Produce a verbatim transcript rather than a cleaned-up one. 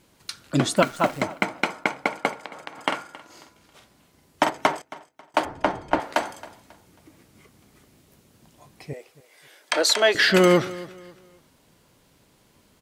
and you start tapping. Okay, let's make sure